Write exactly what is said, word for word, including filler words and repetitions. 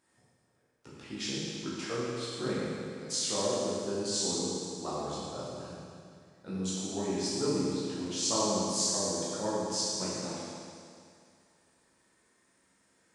The patient returned to spring and started within the soil flowers of Bethlehem, and those glorious lilies to which Solomon's scarlet garments might not